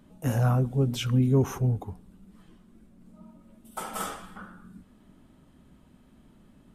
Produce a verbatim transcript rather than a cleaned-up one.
A água desliga o fogo.